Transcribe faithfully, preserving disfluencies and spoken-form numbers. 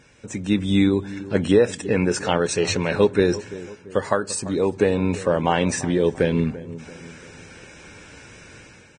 to give you a gift in this conversation. My hope is for hearts to be open, for our minds to be open.